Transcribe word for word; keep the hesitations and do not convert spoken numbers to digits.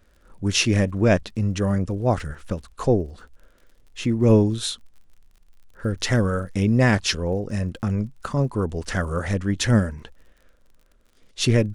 which she had wet in drawing the water, felt cold. She rose. Her terror, a natural and unconquerable terror, had returned. She had